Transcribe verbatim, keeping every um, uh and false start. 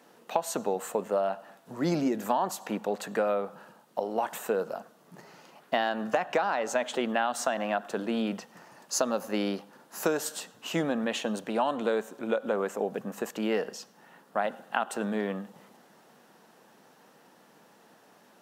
possible for the really advanced people to go a lot further. And that guy is actually now signing up to lead some of the first human missions beyond low Earth, low Earth orbit in fifty years, right, out to the moon.